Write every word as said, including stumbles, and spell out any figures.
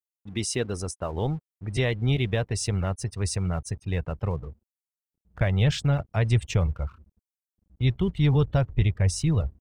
Беседа за столом, где одни ребята семнадцать-восемнадцать лет от роду. Конечно, о девчонках. И тут его так перекосило,